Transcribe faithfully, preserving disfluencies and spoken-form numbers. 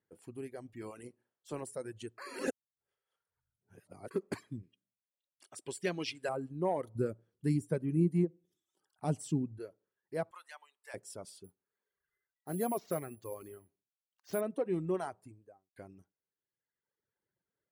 futuri campioni sono state gettate. Spostiamoci dal nord degli Stati Uniti al sud e approdiamo in Texas. Andiamo a San Antonio. San Antonio non ha Tim Duncan.